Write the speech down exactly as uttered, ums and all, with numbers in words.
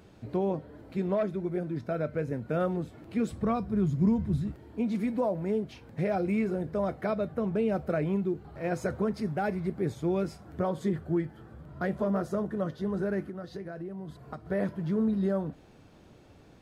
que nós do governo do estado apresentamos, que os próprios grupos individualmente realizam, então acaba também atraindo essa quantidade de pessoas para o circuito. A informação que nós tínhamos era que nós chegaríamos a perto de um milhão.